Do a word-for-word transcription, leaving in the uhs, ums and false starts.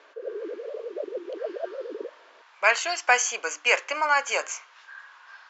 Большое спасибо, Сбер, ты молодец.